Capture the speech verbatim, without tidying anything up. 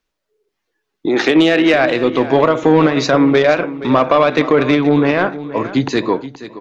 Ingeniaria edo topografo ona izan behar mapa bateko erdigunea aurkitzeko.